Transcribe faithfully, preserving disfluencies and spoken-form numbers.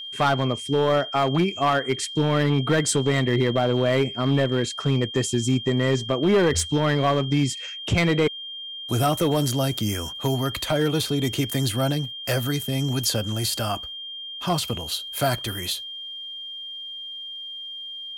Five on the floor. Uh, we are exploring Greg Sylvander here, by the way. I'm never as clean at this as Ethan is, but we are exploring all of these candidates. Without the ones like you, who work tirelessly to keep things running, everything would suddenly stop. Hospitals, factories,